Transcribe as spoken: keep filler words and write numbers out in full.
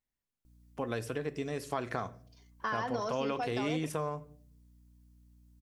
por la historia que tiene es Falcao. O sea, Ah, por no, todo sí, lo que Falcao de, hizo.